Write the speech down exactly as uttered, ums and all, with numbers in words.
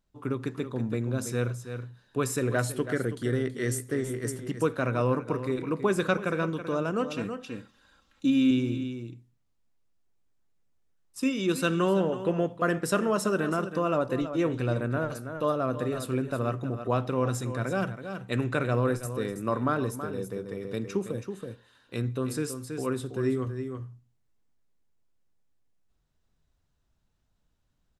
creo que te convenga hacer pues el gasto que requiere este, este tipo de cargador porque lo puedes dejar cargando toda la noche. Y sí, o sea, no, como para empezar no vas a drenar toda la batería, aunque la drenaras toda la batería suelen tardar como cuatro horas en cargar, en un cargador este, normal, este, de, de, de- de enchufe. Entonces, por eso te digo.